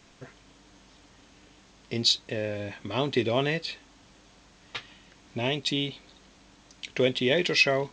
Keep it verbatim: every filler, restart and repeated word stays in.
ins, uh, mounted on it, ninety, twenty-eight or so,